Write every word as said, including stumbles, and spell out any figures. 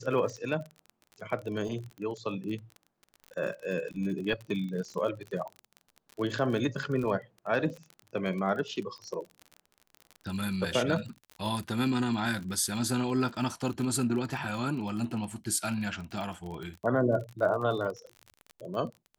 تسأله أسئلة لحد ما إيه يوصل لإيه آه، آه، لإجابة السؤال بتاعه، ويخمن ليه تخمين واحد. عارف؟ تمام، ما عرفش يبقى خسران. تمام ماشي اتفقنا؟ يعني. اه تمام انا معاك، بس مثلا اقول لك انا اخترت مثلا دلوقتي حيوان، ولا انت المفروض تسألني عشان تعرف هو ايه؟ أنا لا لا أنا اللي هسأل. تمام؟